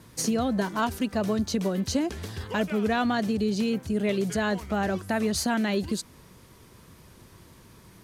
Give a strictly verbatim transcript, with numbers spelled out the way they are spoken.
Da Àfrica Bonche Bonche, el programa dirigit i realitzat per Octavio Sana i